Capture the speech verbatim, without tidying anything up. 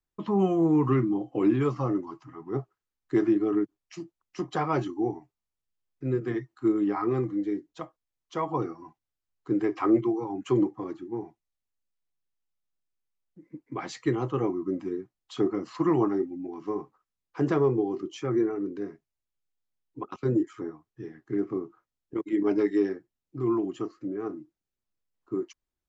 효소를 뭐 얼려서 하는 것 같더라고요. 그래서 이거를 쭉, 쭉 짜가지고 했는데 그 양은 굉장히 적, 적어요. 근데 당도가 엄청 높아가지고 맛있긴 하더라고요. 근데 제가 술을 워낙에 못 먹어서 한 잔만 먹어도 취하긴 하는데 맛은 있어요. 예, 그래서 여기 만약에 놀러 오셨으면 그